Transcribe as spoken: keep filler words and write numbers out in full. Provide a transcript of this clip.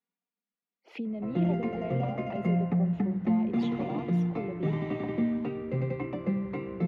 Finamira da Marella eis ei da confruntar ils scolars culla veta.